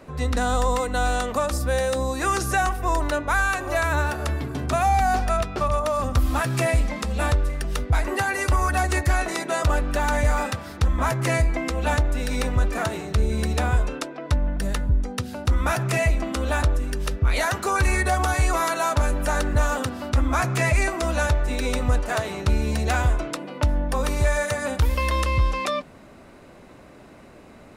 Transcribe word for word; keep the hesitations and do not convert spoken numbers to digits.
Tinaona ngoswe uyusafu na banja. Oh oh oh. Make mulati banjali buda jikalidwe mataya. Make mulati matailila. Make mulati mayankulida maiwala bantana. Make mulati matailila. Oh yeah.